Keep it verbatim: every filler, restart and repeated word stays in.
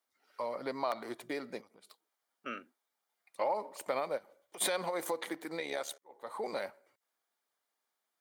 Ja, eller mallutbildning. Mm. Ja, spännande. Och sen har vi fått lite nya språkversioner.